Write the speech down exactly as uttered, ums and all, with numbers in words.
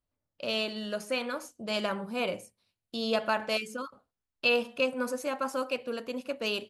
eh, los senos de las mujeres. Y aparte de eso, es que no sé si ha pasado que tú le tienes que pedir